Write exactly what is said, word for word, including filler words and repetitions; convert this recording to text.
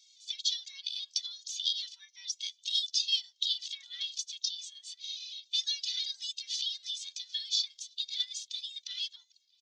their children and told C E F workers that they too gave their lives to Jesus. They learned how to lead their families and devotions and how to study the Bible.